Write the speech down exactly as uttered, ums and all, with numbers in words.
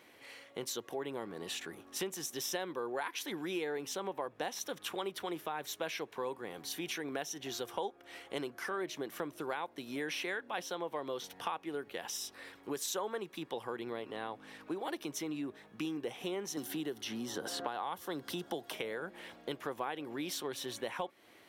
and supporting our ministry. Since it's December, we're actually re-airing some of our best of twenty twenty-five special programs featuring messages of hope and encouragement from throughout the year shared by some of our most popular guests. With so many people hurting right now, we want to continue being the hands and feet of Jesus by offering people care and providing resources that help